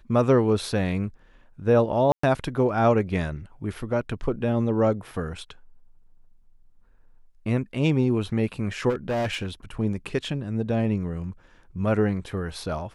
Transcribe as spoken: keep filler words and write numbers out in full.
Mother was saying, "They'll all have to go out again. We forgot to put down the rug first." Aunt Amy was making short dashes between the kitchen and the dining room, muttering to herself,